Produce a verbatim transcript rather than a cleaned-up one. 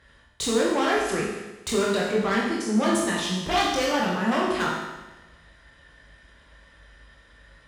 Two in one are free. Two of Doctor Barnacute's and one smashing broad daylight on my home account.